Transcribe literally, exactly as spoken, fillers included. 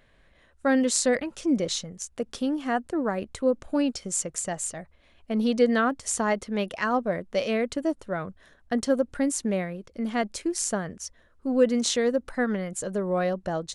For under certain conditions, the king had the right to appoint his successor, and he did not decide to make Albert the heir to the throne until the prince married and had two sons who would ensure the permanence of the royal Belgian